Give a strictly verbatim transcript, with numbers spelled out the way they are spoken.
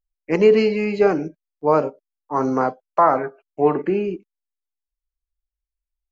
Any revision work on my part would be